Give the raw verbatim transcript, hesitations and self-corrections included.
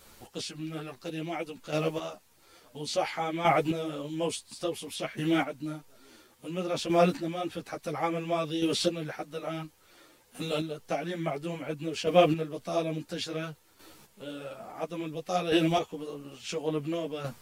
وقسم من أهل القرية ما عندهم كهرباء، وصحة ما عندنا، مستوصف صحي ما عندنا، والمدرسة مالتنا ما انفتحت العام الماضي والسنة اللي حد الآن، التعليم معدوم عندنا، وشبابنا البطالة منتشرة، عدم البطالة هنا ماكو شغل بنوبة.